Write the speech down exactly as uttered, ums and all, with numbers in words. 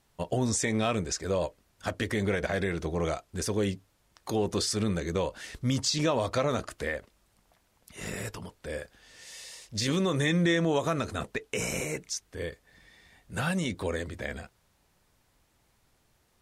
温泉があるんですけど、はっぴゃくえんぐらいで入れるところが。で、そこ行こうとするんだけど、道がわからなくて、えーと思って、自分の年齢もわかんなくなって、えーっつって、何これみたいな。